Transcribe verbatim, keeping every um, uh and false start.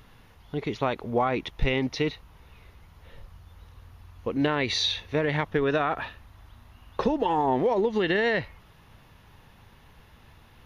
I think it's like white painted, but nice. Very happy with that. Come on, what a lovely day.